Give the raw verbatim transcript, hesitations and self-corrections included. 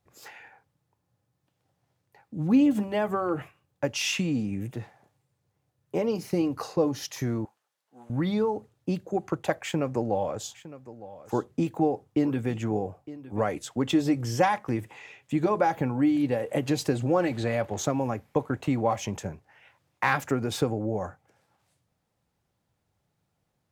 We've never achieved anything close to real equal protection of the laws for equal individual rights, which is exactly, if, if you go back and read, uh, just as one example, someone like Booker T. Washington, after the Civil War,